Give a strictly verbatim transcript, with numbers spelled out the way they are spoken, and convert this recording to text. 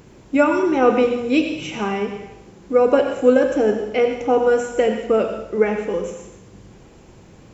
Yong Melvin Yik Chye, Robert Fullerton and Thomas Stamford Raffles